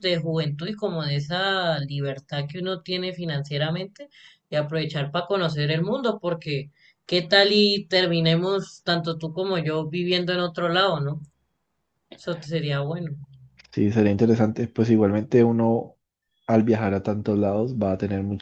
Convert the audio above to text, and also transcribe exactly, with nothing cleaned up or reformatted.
de juventud y como de esa libertad que uno tiene financieramente y aprovechar para conocer el mundo, porque qué tal y terminemos tanto tú como yo viviendo en otro lado, ¿no? Eso sería bueno. Sí, sería interesante. Pues igualmente uno al viajar a tantos lados va a tener